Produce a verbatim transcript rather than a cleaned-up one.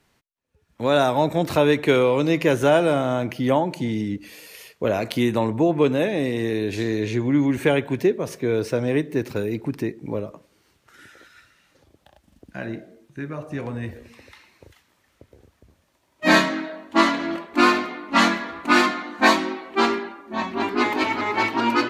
Voilà, rencontre avec euh, René Casal, un client qui, voilà, qui est dans le Bourbonnais et j'ai, j'ai voulu vous le faire écouter parce que ça mérite d'être écouté. Voilà. Allez, c'est parti René.